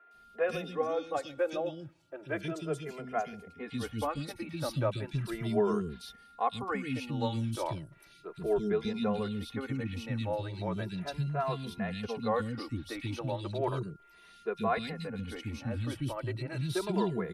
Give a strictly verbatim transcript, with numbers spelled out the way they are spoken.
deadly drugs like fentanyl, and victims of human trafficking. His response can be summed up in three words: Operation Lone Star. The four billion dollar security mission involving more than ten thousand National Guard troops stationed along the border. The Biden administration has responded in a similar way,